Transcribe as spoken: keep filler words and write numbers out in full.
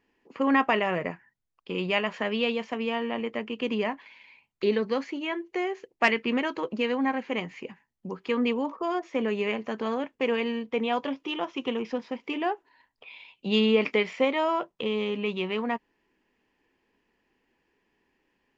fue una palabra, que ya la sabía, ya sabía la letra que quería. Y los dos siguientes, para el primero llevé una referencia. Busqué un dibujo, se lo llevé al tatuador, pero él tenía otro estilo, así que lo hizo en su estilo. Y el tercero, eh, le llevé una